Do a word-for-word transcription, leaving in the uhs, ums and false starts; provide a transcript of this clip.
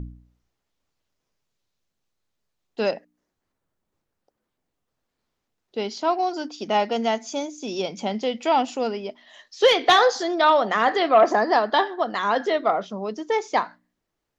对对，萧公子体态更加纤细，眼前这壮硕的眼，所以当时你知道我拿这本，我想想，当时我拿到这本的时候，我就在想，